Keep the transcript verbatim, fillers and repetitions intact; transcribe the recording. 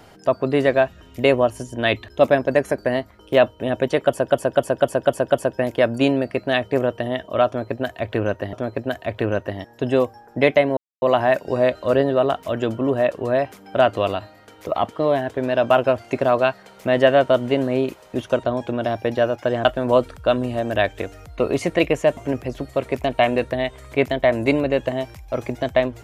तो आपको दी जाएगा डे वर्सेस नाइट। तो आप यहाँ पे देख सकते हैं कि आप यहाँ पे चेक कर सक कर सक कर सक कर सक कर सक कर सकते हैं कि आप दिन में कितना एक्टिव रहते हैं और रात में कितना एक्टिव रहते हैं, रात में कितना एक्टिव रहते हैं। तो जो डे टाइम वाला है वो है ऑरेंज वाला और जो ब्लू है वो है रात वाला। तो आपको यहाँ पे मेरा बार ग्राफ दिख रहा होगा। मैं ज़्यादातर दिन में ही यूज़ करता हूँ, तो मेरे यहाँ पे ज़्यादातर यहाँ रात में बहुत कम ही है मेरा एक्टिव। तो इसी तरीके से आप अपने फेसबुक पर कितना टाइम देते हैं, कितना टाइम दिन में देते हैं और कितना टाइम